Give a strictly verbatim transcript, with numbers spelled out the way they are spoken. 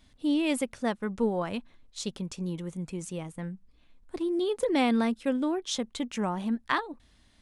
He is a clever boy," she continued with enthusiasm, "but he needs a man like your lordship to draw him out."